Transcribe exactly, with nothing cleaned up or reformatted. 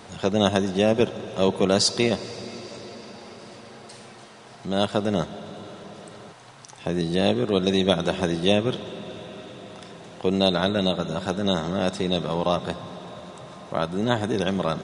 أخذنا حديث جابر أو كل أسقية؟ ما أخذنا حديث جابر، والذي بعد حديث جابر قلنا لعلنا قد أخذناه، ما أتينا بأوراقه، وعدنا حديث عمران.